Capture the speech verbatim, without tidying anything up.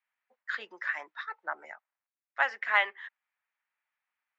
kriegen keinen Partner mehr, weil sie keinen